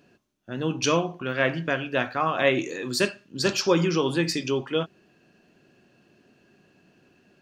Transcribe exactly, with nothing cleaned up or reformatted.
Un autre joke, le rallye Paris-Dakar. Hey, vous êtes, vous êtes choyés aujourd'hui avec ces jokes-là.